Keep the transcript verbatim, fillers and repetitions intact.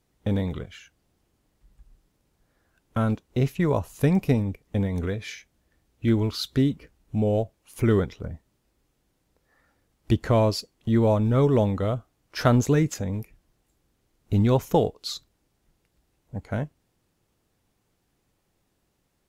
in English. And if you are thinking in English, you will speak more fluently, because you are no longer translating in your thoughts. Okay?